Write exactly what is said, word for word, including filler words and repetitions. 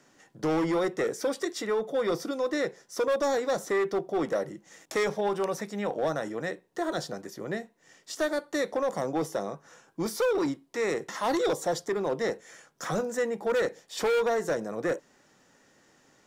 同意を得て、そして治療行為をするので、その場合は正当行為であり、刑法上の責任を負わないよねって話なんですよね。したがって、この看護師さん、嘘を言って針を刺してるので、完全にこれ、傷害罪なので、